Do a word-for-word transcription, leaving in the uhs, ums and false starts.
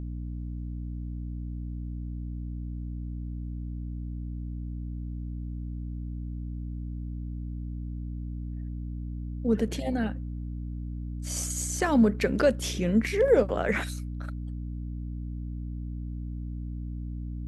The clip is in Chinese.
我的天呐，项目整个停滞了，然后